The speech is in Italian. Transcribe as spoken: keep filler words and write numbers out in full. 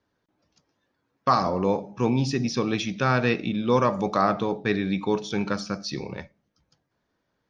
Paolo promise di sollecitare il loro avvocato per il ricorso in Cassazione.